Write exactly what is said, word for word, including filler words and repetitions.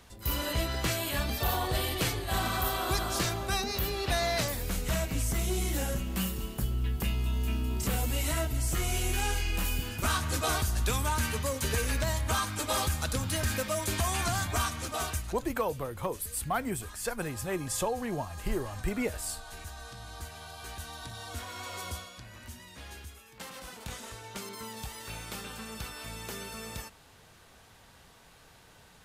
Whoopi Goldberg hosts My Music seventies and eighties Soul Rewind here on P B S.